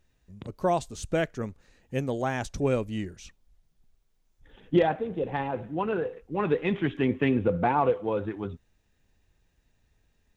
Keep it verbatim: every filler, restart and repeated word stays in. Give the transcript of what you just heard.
across the spectrum in the last twelve years. Yeah, I think it has. One of the one of the interesting things about it was it was